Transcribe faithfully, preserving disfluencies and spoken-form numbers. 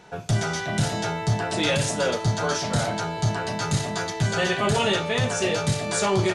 So yeah, that's the first track. And then if I want to advance it, the song will get